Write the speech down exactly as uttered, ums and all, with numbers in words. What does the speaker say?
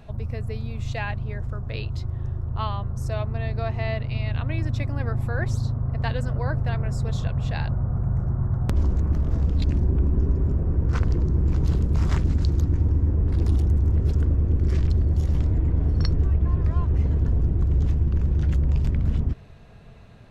because they use shad here for bait. Um, so I'm gonna go ahead and I'm gonna use a chicken liver first. If that doesn't work, then I'm gonna switch it up to shad.